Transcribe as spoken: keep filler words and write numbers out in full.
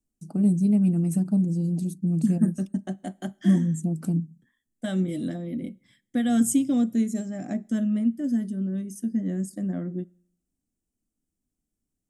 Con en cine, a mí no me sacan de esos centros comerciales. No me sacan. También la veré. Pero sí, como te dice, o sea, actualmente, o sea, yo no he visto que hayan estrenado Orgullo